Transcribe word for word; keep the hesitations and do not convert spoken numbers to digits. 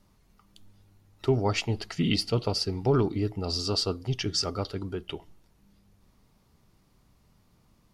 Tu właśnie tkwi istota symbolu i jedna z zasadniczych zagadek bytu